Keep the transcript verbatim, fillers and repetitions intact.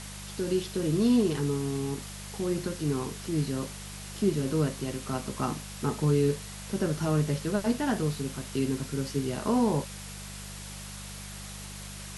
一人一人に、あのー、こういう時の救助救助はどうやってやるかとか、まあ、こういう例えば倒れた人がいたらどうするかっていうなんかプロシジャーを